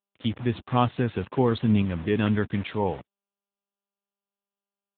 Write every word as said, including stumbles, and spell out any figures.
Keep this process of coarsening a bit under control.